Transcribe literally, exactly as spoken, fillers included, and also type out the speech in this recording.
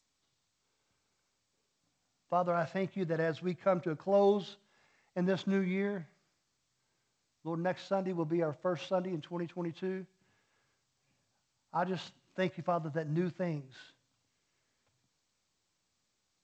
Father, I thank you that as we come to a close in this new year, Lord, next Sunday will be our first Sunday in twenty twenty-two. I just thank you, Father, that new things